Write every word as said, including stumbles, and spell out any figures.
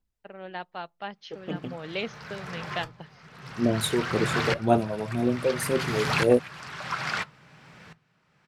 Rola papacho, la molesto, me encanta. No, súper, súper. Bueno, vamos a ver entonces que